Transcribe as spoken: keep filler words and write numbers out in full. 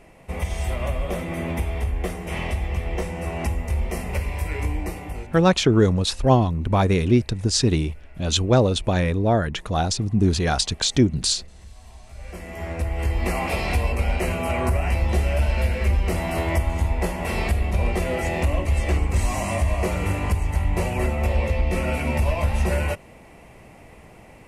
Her lecture room was thronged by the elite of the city, as well as by a large class of enthusiastic students.